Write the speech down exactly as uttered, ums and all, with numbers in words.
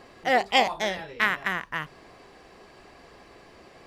เออเออเอออ่ะอ่ะอ่ะ